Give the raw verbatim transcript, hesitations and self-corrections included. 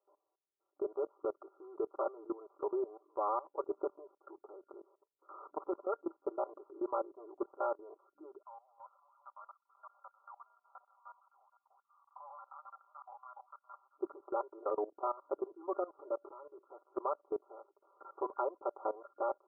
Dem Selbstwertgefühl der zwei Millionen Slowenen war und ist das nicht zuträglich. Doch das nördlichste Land des ehemaligen Jugoslawiens gilt auch Land in Europa hat den Übergang von der Planwirtschaft zur Marktwirtschaft, vom Einparteienstaat